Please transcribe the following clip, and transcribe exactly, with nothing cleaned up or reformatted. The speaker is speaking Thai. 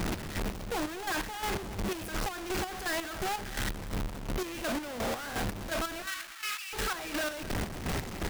หนูอยากให้มีสักคนที่เข้าใจแล้วก็ดีกับหนูอ่ะแต่ตอนนี้ไม่มีใครเลย